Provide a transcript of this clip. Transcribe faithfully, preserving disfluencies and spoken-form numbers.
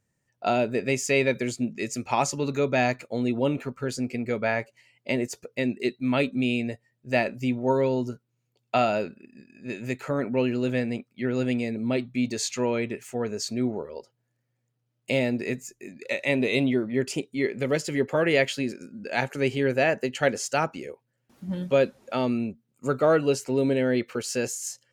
Uh, they, they say that there's it's impossible to go back. Only one person can go back, and it's and it might mean that the world, uh, the, the current world you're living you're living in might be destroyed for this new world. And it's and in your your team, your the rest of your party actually, after they hear that, they try to stop you. Mm-hmm. But um, regardless, the Luminary persists